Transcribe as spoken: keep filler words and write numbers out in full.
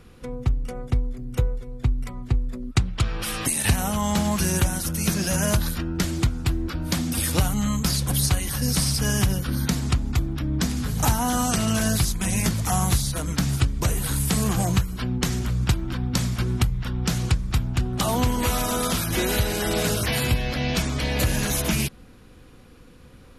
Meer helder as die lig, die glans op sy gesig, alles met asem buig voor hom. Almachtig is die